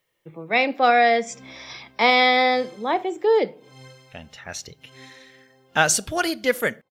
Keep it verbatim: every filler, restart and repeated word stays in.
beautiful rainforest, and life is good. Fantastic. Uh, support hit different.